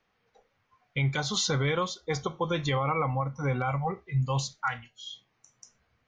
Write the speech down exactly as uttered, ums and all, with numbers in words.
En casos severos esto puede llevar a la muerte del árbol en dos años.